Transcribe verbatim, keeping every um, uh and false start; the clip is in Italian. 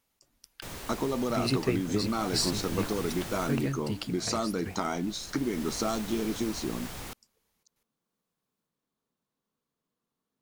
Ha collaborato Visita con il giornale conservatore britannico The Sunday Times scrivendo saggi e recensioni.